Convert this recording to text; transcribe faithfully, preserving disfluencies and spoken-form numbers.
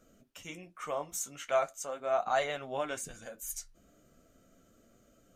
King Crimson-Schlagzeuger Ian Wallace ersetzt.